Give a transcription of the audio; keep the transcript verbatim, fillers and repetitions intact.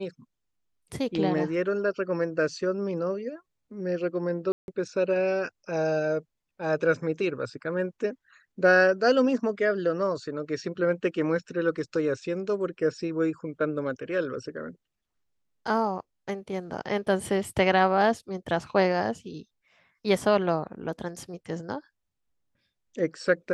mismo. Sí, Y me claro. dieron la recomendación, mi novia me recomendó empezar a, a, a transmitir, básicamente. Da, da lo mismo que hable o no, sino que simplemente que muestre lo que estoy haciendo, porque así voy juntando material, básicamente. Oh, entiendo. Entonces te grabas mientras juegas y, y eso lo, lo transmites, ¿no? Exactamente.